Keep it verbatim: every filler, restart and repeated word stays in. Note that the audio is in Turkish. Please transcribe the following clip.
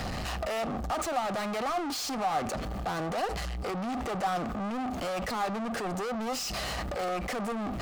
E, atalardan gelen bir şey vardı bende. E, büyük dedemin e, kalbini kırdığı bir e, kadın